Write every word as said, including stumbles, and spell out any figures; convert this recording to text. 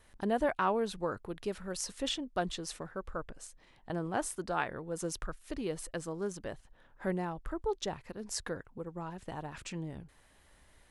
Another hour's work would give her sufficient bunches for her purpose, and unless the dyer was as perfidious as Elizabeth, her now purple jacket and skirt would arrive that afternoon.